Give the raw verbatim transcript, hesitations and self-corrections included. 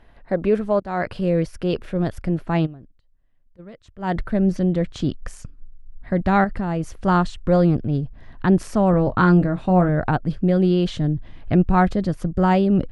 Her beautiful dark hair escaped from its confinement. The rich blood crimsoned her cheeks. Her dark eyes flashed brilliantly, and sorrow, anger, horror at the humiliation imparted a sublime